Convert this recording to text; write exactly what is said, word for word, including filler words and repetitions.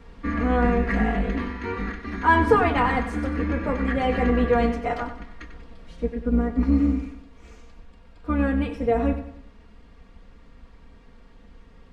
Okay. I'm sorry that I had to stop you, but probably they're going to be joined together. Stupid remote. Probably on the next video, I hope.